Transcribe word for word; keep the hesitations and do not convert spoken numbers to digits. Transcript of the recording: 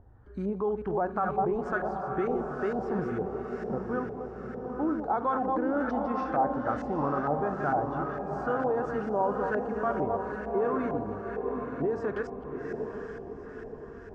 Eagle, tu vai estar tá bem, bem, bem servido, tranquilo? Agora, o grande destaque da semana, na verdade, são esses novos equipamentos. Eu iria nesse aqui.